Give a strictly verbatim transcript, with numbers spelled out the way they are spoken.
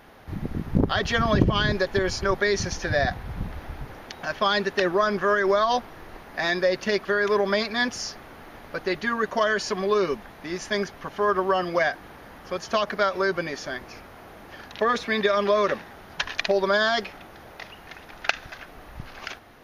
I generally find that there's no basis to that. I find that they run very well and they take very little maintenance, but they do require some lube. These things prefer to run wet. So let's talk about lubing these things. First, we need to unload them. Pull the mag.